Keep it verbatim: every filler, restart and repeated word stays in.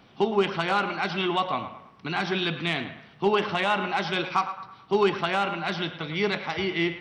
هو خيار من أجل الوطن، من أجل لبنان، هو خيار من أجل الحق، هو خيار من أجل التغيير الحقيقي